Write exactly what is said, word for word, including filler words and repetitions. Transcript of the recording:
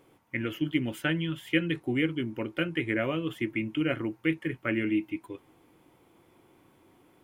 En los últimos años se han descubierto importantes grabados y pinturas rupestres paleolíticos.